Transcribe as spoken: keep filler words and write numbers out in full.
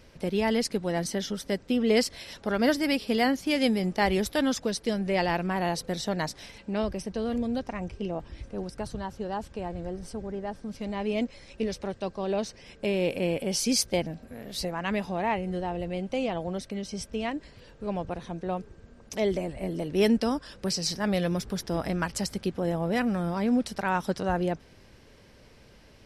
materiales que puedan ser susceptibles, por lo menos de vigilancia y de inventario. Esto no es cuestión de alarmar a las personas, no, que esté todo el mundo tranquilo, que buscas una ciudad que a nivel de seguridad funciona bien y los protocolos eh, eh, existen, se van a mejorar indudablemente, y algunos que no existían, como por ejemplo el del, el del viento, pues eso también lo hemos puesto en marcha este equipo de gobierno. Hay mucho trabajo todavía.